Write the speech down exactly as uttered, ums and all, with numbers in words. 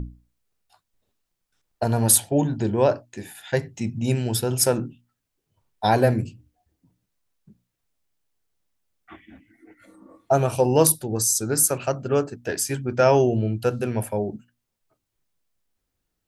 انا مسحول دلوقتي في حتة دين مسلسل عالمي. انا خلصته بس لسه لحد دلوقتي التأثير بتاعه ممتد المفعول.